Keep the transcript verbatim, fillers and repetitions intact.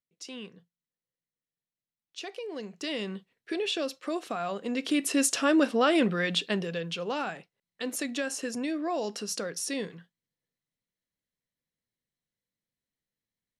Checking LinkedIn, Punishaw's profile indicates his time with Lionbridge ended in July, and suggests his new role to start soon.